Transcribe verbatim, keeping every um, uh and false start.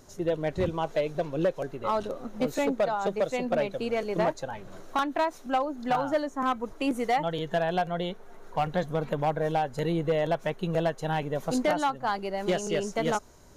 ಇದೆ ಮೆಟೀರಿಯಲ್ ಮಾತ್ರ एकदम ಒಳ್ಳೆ ಕ್ವಾಲಿಟಿ ಇದೆ ಹೌದು ಡಿಫರೆಂಟ್ ಡಿಫರೆಂಟ್ ಮೆಟೀರಿಯಲ್ ಇದೆ ತುಂಬಾ ಚೆನ್ನಾಗಿದೆ ಕಾಂಟ್ರಾಸ್ಟ್ ಬ್ಲೌಸ್ ಬ್ಲೌಸ್ ಅಲ್ಲೂ ಸಹ ಬುಟ್ಟೀಸ್ ಇದೆ ನೋಡಿ ಈ ತರ ಎಲ್ಲ ನೋಡಿ ಕಾಂಟ್ರಾಸ್ಟ್ ಬರುತ್ತೆ ಬಾರ್ಡರ್ ಎಲ್ಲ ಜರಿ ಇದೆ ಎಲ್ಲ ಪ್ಯಾಕಿಂಗ್ ಎಲ್ಲ ಚೆನ್ನಾಗಿದೆ ಫಸ್ಟ್ ಕ್ಲಾಸ್ ಇಂಟರ್ಲಾಕ್ ಆಗಿದೆ ಮೇನ್ ಇಂಟರ್ಲಾಕ್